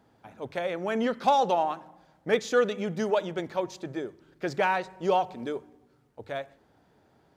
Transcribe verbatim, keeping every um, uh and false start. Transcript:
Okay? And when you're called on, make sure that you do what you've been coached to do. Because, guys, you all can do it. Okay?